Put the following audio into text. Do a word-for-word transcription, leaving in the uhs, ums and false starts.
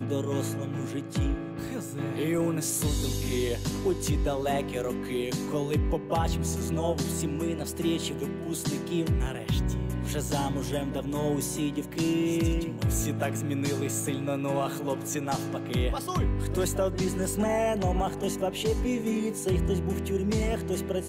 в дорослому житті. І унесу думки у ті далекі роки, коли побачимося знову всі ми на встрічі випускників. Нарешті вже замужем давно усі дівки. Всі так змінились сильно, ну а хлопці навпаки. Хтось став бізнесменом, а хтось вообще півіцей. Хтось був в тюрмі, хтось працює